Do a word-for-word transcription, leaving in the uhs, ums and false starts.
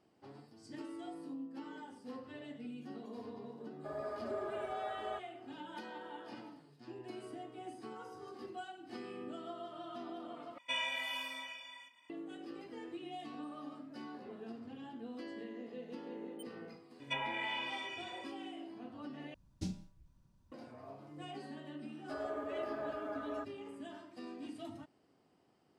Si sos un caso perdido, tu vieja dice que sos un bandido. El tanque te vieron por otra noche.